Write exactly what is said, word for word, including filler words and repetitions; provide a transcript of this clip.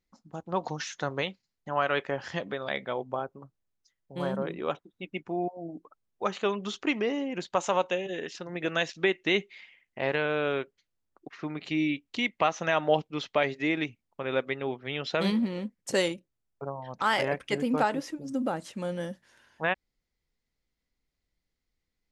O Batman eu gosto também. É um herói que é é bem legal, o Batman. Um herói. Uhum. Eu acho que, tipo. Eu acho que é um dos primeiros. Passava até, se eu não me engano, na S B T. Era o filme que, que passa, né? A morte dos pais dele. Quando ele é bem novinho, sabe? Uhum. Sei. Pronto. Ah, Foi é porque aquele tem que eu vários filmes assisti. do Batman, né?